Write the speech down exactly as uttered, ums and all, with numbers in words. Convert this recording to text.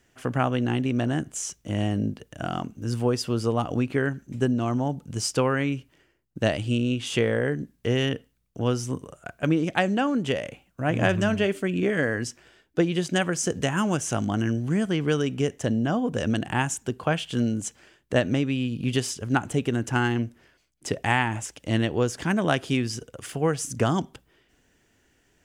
for probably ninety minutes, and um, his voice was a lot weaker than normal. The story that he shared, it was, I mean, I've known Jay, right? Mm-hmm. I've known Jay for years, but you just never sit down with someone and really, really get to know them and ask the questions that maybe you just have not taken the time to ask. And it was kind of like he was Forrest Gump.